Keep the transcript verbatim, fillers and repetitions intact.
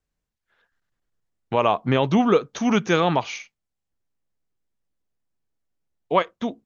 Voilà. Mais en double, tout le terrain marche. Ouais, tout.